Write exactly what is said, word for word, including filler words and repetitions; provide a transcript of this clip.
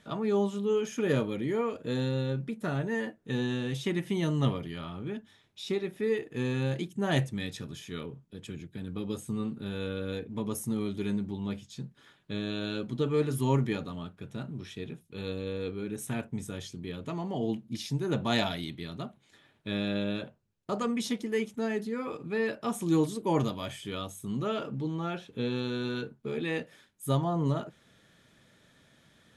Ama yolculuğu şuraya varıyor. Ee, bir tane e, Şerif'in yanına varıyor abi. Şerif'i e, ikna etmeye çalışıyor çocuk. Hani babasının e, babasını öldüreni bulmak için. E, Bu da böyle zor bir adam hakikaten bu Şerif. E, böyle sert mizaçlı bir adam ama o işinde de bayağı iyi bir adam. E, Adam bir şekilde ikna ediyor ve asıl yolculuk orada başlıyor aslında. Bunlar e, böyle zamanla